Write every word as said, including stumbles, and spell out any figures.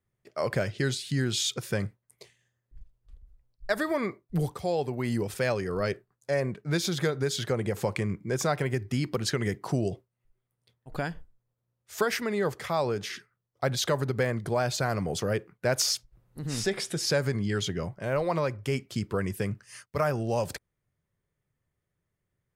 Okay, here's here's a thing. Everyone will call the Wii U a failure, right? And this is gonna this is gonna get fucking. It's not gonna get deep, but it's gonna get cool. Okay. Freshman year of college, I discovered the band Glass Animals. Right, that's mm-hmm. six to seven years ago, and I don't want to like gatekeep or anything, but I loved.